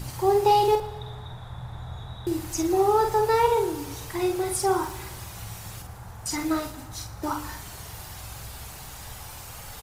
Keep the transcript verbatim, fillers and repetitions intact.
混んでいる呪文を唱えるのに控えましょう。じゃないときっと